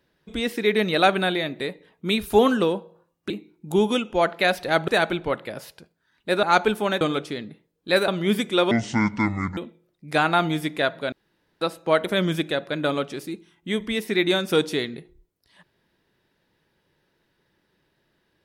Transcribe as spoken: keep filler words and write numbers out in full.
UPSC రేడియోని ఎలా వినాలి అంటే మీ ఫోన్లో Google podcast app, Apple podcast లేదా యాపిల్ ఫోన్ అయితే డౌన్లోడ్ చేయండి. లేదా మ్యూజిక్ లవర్స్ గానా మ్యూజిక్ యాప్ కానీ స్పాటిఫై మ్యూజిక్ యాప్ కానీ డౌన్లోడ్ చేసి యూపీఎస్సీ రేడియో అని సెర్చ్ చేయండి.